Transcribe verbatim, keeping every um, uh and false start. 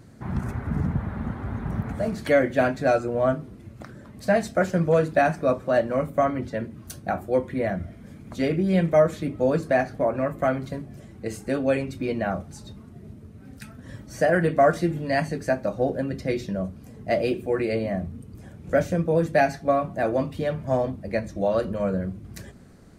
Thanks, Garrett John two thousand one. Tonight's freshman boys basketball play at North Farmington at four p m J V and varsity boys basketball at North Farmington is still waiting to be announced. Saturday varsity gymnastics at the Holt Invitational at eight forty a m Freshman boys basketball at one p m home against Wall Lake Northern.